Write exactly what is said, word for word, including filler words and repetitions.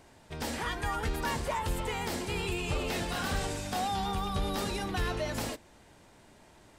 I know it's my destiny.